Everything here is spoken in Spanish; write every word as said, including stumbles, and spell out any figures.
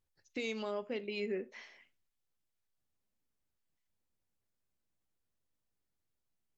Sí, modo felices.